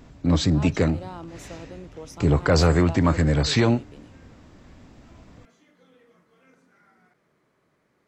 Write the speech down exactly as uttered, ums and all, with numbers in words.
nos indican que los cazas de última generación